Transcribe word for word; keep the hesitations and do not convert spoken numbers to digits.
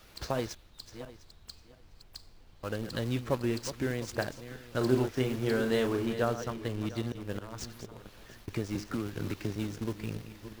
plays. And, and you've probably experienced that, a little thing here and there where he does something you didn't even ask for, because he's good and because he's looking